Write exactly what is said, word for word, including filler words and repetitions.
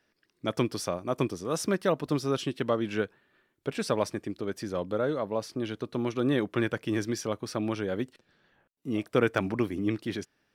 Na tomto sa, na tomto sa zasmete, ale potom sa začnete baviť, že prečo sa vlastne týmto veci zaoberajú a vlastne, že toto možno nie je úplne taký nezmysel, ako sa môže javiť. Niektoré tam budú výnimky, že